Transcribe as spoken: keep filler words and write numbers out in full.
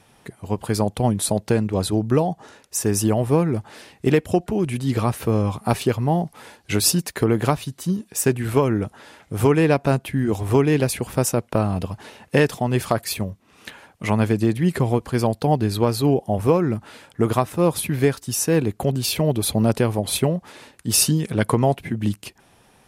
représentant une centaine d'oiseaux blancs saisis en vol, et les propos du dit graffeur affirmant, je cite, que le graffiti c'est du vol, voler la peinture, voler la surface à peindre, être en effraction. J'en avais déduit qu'en représentant des oiseaux en vol, le graffeur subvertissait les conditions de son intervention, ici la commande publique.